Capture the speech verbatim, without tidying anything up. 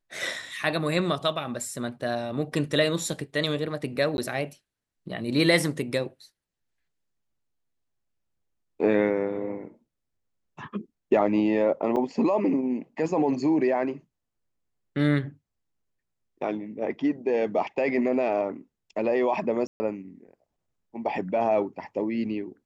حاجة مهمة طبعا، بس ما انت ممكن تلاقي نصك التاني من غير ما تتجوز عادي. يعني ليه لازم تتجوز؟ آه، يعني انا ببص لها من كذا منظور يعني. امم. يعني اكيد بحتاج ان انا الاقي واحده مثلا اكون بحبها وتحتويني